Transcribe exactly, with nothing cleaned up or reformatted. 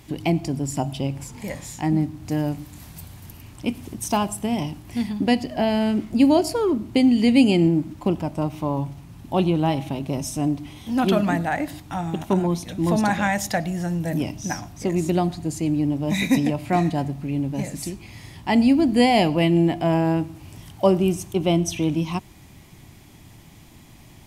to enter the subjects. Yes. And it, uh, it, it starts there. Mm-hmm. But uh, you've also been living in Kolkata for all your life, I guess. And Not all my life. Uh, but for most, uh, most For my higher studies and then yes. now. So yes. we belong to the same university. You're from Jadavpur University. Yes. And you were there when uh, all these events really happened.